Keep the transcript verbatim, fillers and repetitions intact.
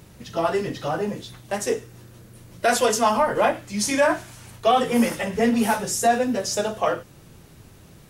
God image, God image. That's it. That's why it's not hard, right? Do you see that? God image. And then we have the seven that's set apart.